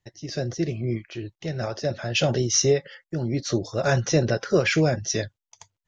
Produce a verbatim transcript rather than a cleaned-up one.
在计算机领域指电脑键盘上的一些用于组合按键的特殊按键。